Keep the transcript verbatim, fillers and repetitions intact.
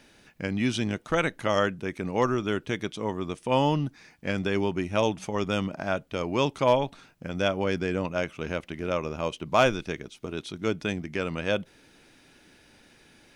And using a credit card, they can order their tickets over the phone, and they will be held for them at uh, will call, and that way they don't actually have to get out of the house to buy the tickets. But it's a good thing to get them ahead.